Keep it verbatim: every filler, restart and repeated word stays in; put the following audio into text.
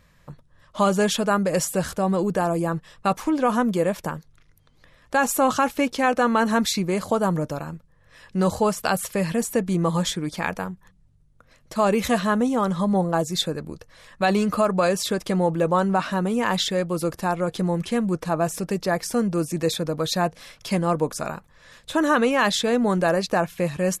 حاضر شدم به استخدام او درایم و پول را هم گرفتم. دست آخر فکر کردم من هم شیوه خودم را دارم. نخست از فهرست بیمه ها شروع کردم. تاریخ همه آنها منقضی شده بود، ولی این کار باعث شد که مبلمان و همه اشیاء بزرگتر را که ممکن بود توسط جکسون دزدیده شده باشد کنار بگذارم، چون همه اشیاء مندرج در فهرست